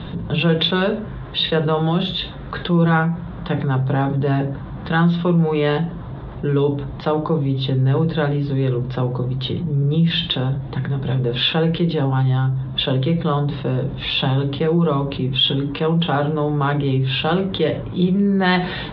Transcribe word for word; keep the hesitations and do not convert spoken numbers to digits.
rzeczy, świadomość, która tak naprawdę transformuje lub całkowicie neutralizuje lub całkowicie niszczy tak naprawdę wszelkie działania, wszelkie klątwy, wszelkie uroki, wszelką czarną magię i wszelkie inne